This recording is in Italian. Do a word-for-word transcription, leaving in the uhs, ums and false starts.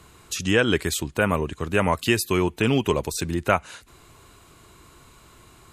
C D L che sul tema, lo ricordiamo, ha chiesto e ottenuto la possibilità